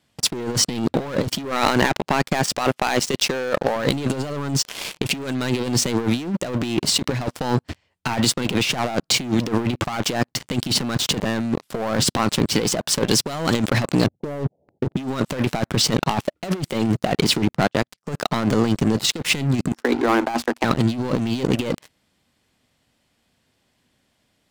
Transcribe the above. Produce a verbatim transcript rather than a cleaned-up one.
where you're listening, or if you are on Apple Podcasts, Spotify, Stitcher, or any of those other ones, if you wouldn't mind giving us a review, that would be super helpful. I uh, just want to give a shout out to the Rudy Project. Thank you so much to them for sponsoring today's episode as well, and for helping us grow. If you want thirty-five percent off everything that is Rudy Project, click on the link in the description. You can create your own ambassador account, and you will immediately get